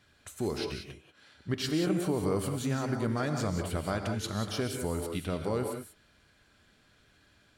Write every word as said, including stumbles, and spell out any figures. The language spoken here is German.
vorsteht. Mit schweren Vorwürfen, sie habe gemeinsam mit Verwaltungsratschef Wolf-Dieter Wolf